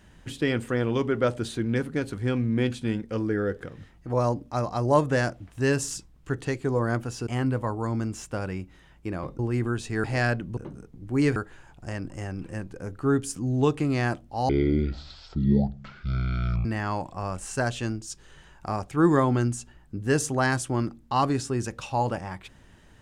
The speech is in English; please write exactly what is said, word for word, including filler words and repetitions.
Understand, Fran, a little bit about the significance of him mentioning Illyricum. Well, I, I love that this particular emphasis, end of our Roman study, you know, believers here had, we have, and, and, and uh, groups looking at all now uh, sessions uh, through Romans. This last one obviously is a call to action.